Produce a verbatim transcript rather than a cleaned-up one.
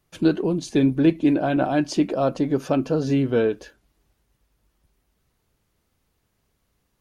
öffnet uns den Blick in eine einzigartige Fantasiewelt.